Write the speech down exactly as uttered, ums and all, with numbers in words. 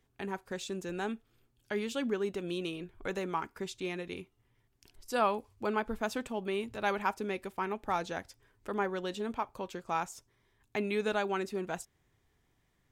and have Christians in them are usually really demeaning, or they mock Christianity. So, when my professor told me that I would have to make a final project for my religion and pop culture class, I knew that I wanted to invest.